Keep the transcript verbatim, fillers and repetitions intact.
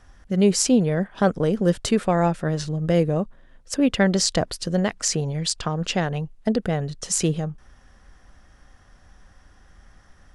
The new senior, Huntley, lived too far off for his lumbago, so he turned his steps to the next senior's, Tom Channing, and demanded to see him.